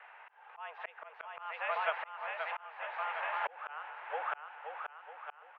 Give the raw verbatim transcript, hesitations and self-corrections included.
Fine sequence of passes. Hoja, hoja, hoja, hoja.